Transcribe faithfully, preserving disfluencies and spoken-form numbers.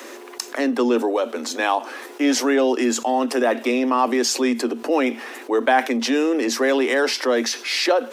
and deliver weapons. Now, Israel is on to that game, obviously, to the point where back in June, Israeli airstrikes shut